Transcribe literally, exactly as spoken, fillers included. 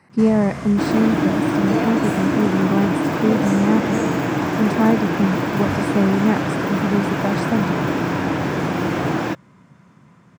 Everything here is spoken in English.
Pierre and shamefaced and happy even glanced pleadingly at her, and tried to think what to say next and produce a fresh sentence.